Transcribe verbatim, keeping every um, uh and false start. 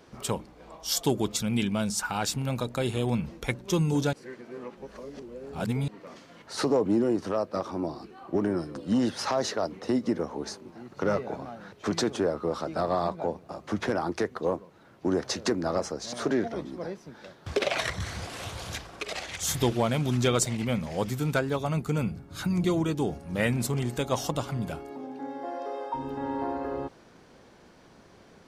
저 수도 고치는 일만 사십 년 가까이 해온 백전 노장 아닙니까? 수도 민원이 들어왔다 하면 우리는 이십사 시간 대기를 하고 있습니다. 그래갖고 불철주야 그거 나가갖고 불편이 않게끔 우리가 직접 나가서 수리를 합니다. 수도관에 문제가 생기면 어디든 달려가는 그는 한겨울에도 맨손일 때가 허다합니다.